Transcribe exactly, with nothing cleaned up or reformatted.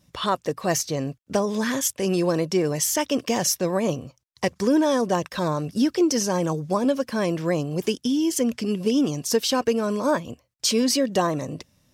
Pop the question, the last thing you want to do is second-guess the ring. At Blue Nile dot com, you can design a one-of-a-kind ring with the ease and convenience of shopping online. Choose your diamond